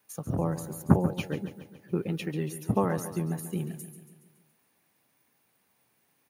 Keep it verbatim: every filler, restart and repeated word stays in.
of Horace's poetry, who introduced Horace du Maecenas.